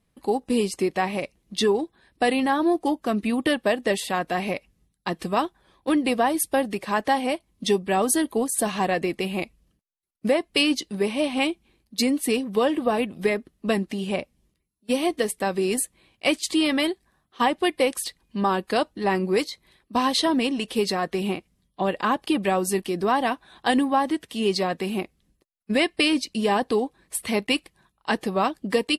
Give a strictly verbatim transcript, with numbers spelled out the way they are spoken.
को भेज देता है जो परिणामों को कंप्यूटर पर दर्शाता है अथवा उन डिवाइस पर दिखाता है जो ब्राउजर को सहारा देते हैं। वेब पेज वह हैं जिनसे वर्ल्ड वाइड वेब बनती है। यह दस्तावेज H T M L hypertext markup language भाषा में लिखे जाते हैं और आपके ब्राउजर के द्वारा अनुवादित किए जाते हैं। वेब पेज या तो स्थैतिक अथवा गतिक